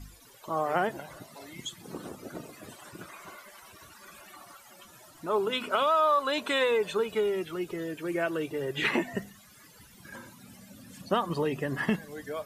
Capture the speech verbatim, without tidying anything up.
All right. No leak. Oh, leakage, leakage, leakage. We got leakage. Something's leaking. We got